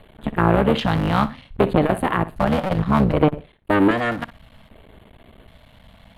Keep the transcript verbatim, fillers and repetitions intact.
که قرار شانیا به کلاس اطفال الهام بره و منم